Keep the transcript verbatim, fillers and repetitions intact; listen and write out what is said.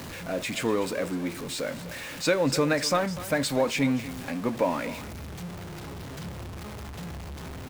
uh, tutorials every week or so. So until next time, thanks for watching and goodbye.